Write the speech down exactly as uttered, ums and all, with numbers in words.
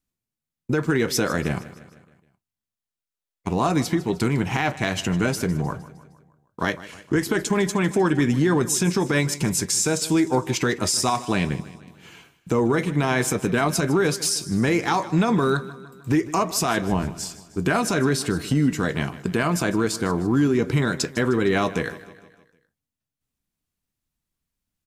They're pretty upset right now. But a lot of these people don't even have cash to invest anymore, right? We expect twenty twenty-four to be the year when central banks can successfully orchestrate a soft landing, though recognize that the downside risks may outnumber the upside ones. The downside risks are huge right now. The downside risks are really apparent to everybody out there.